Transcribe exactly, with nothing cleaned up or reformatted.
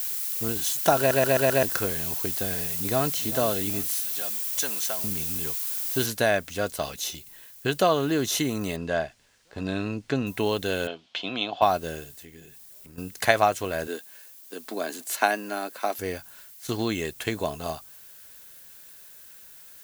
大概大概大概客人会在你刚刚提到的一个词叫政商名流，这是在比较早期。可是到了六七零年代，可能更多的平民化的这个你们开发出来的，呃，不管是餐啊、咖啡啊，似乎也推广到